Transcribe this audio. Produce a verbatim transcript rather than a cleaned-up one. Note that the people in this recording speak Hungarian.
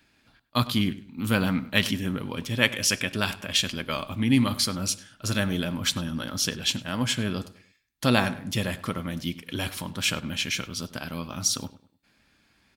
Aki velem egy időben volt gyerek, ezeket látta esetleg a, a Minimaxon, az, az remélem most nagyon-nagyon szélesen elmosolyodott. Talán gyerekkorom egyik legfontosabb mesesorozatáról van szó.